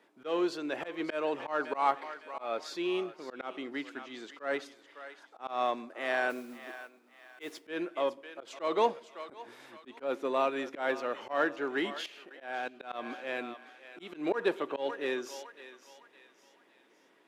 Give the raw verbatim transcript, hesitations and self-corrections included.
those in the heavy metal, hard rock uh, scene who are not being reached for Jesus Christ. Um, and it's been a, a struggle because a lot of these guys are hard to reach. And, um, and even more difficult is